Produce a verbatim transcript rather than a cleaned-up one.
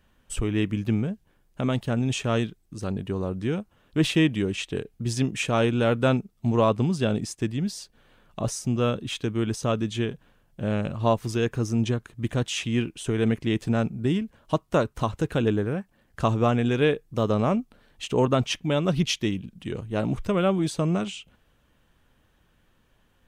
söyleyebildim mi hemen kendini şair zannediyorlar diyor. Ve şey diyor işte bizim şairlerden muradımız yani istediğimiz aslında işte böyle sadece e, hafızaya kazınacak birkaç şiir söylemekle yetinen değil. Hatta tahta kalelere, kahvehanelere dadanan işte oradan çıkmayanlar hiç değil diyor. Yani muhtemelen bu insanlar